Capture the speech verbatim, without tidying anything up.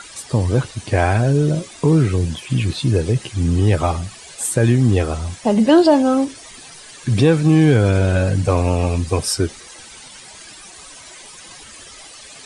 En vertical, aujourd'hui je suis avec Mira. Salut Mira. Salut Benjamin. Bienvenue euh, dans, dans ce